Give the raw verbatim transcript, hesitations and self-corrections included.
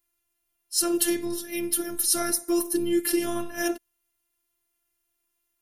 Some tables aim to emphasize both the nucleon and